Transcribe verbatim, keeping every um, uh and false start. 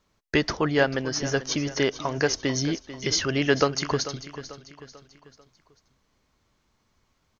Petrolia mène ses activités en Gaspésie et sur l'île d'Anticosti.